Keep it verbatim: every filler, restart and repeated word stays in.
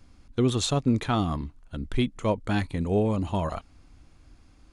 There was a sudden calm, and Pete dropped back in awe and horror.